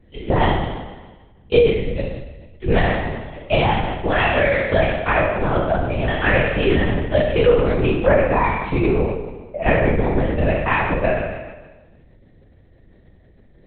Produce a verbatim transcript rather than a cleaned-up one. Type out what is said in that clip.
And whenever, like, I don't know something and I see them, like, it'll bring me right back to every moment that I have with them.